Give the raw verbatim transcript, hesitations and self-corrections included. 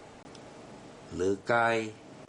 หรือกาย